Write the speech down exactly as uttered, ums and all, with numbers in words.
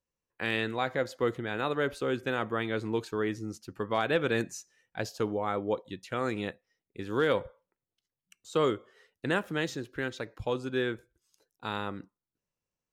And like I've spoken about in other episodes, then our brain goes and looks for reasons to provide evidence as to why what you're telling it is real. So an affirmation is pretty much like positive um,